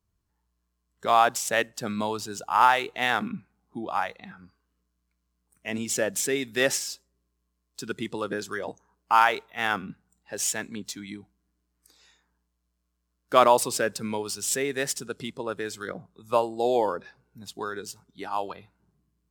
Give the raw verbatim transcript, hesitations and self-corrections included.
God said to Moses, I am who I am. And he said, say this to the people of Israel, I am has sent me to you. God also said to Moses, say this to the people of Israel, the Lord, and this word is Yahweh,